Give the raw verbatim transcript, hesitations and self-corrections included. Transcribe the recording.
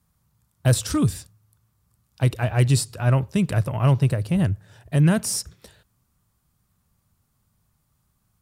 as truth. I, I, I just, I don't think, I, th- I don't think I can. And that's,